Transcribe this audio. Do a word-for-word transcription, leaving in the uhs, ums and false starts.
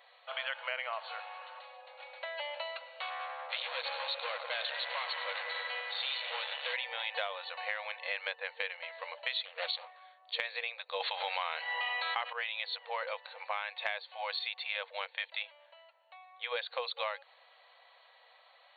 I'll be their commanding officer. The U S Coast Guard Fast Response Cutter seized more than thirty million dollars of heroin and methamphetamine from a fishing vessel transiting the Gulf of Oman. Operating in support of Combined Task Force C T F one fifty, U S Coast Guard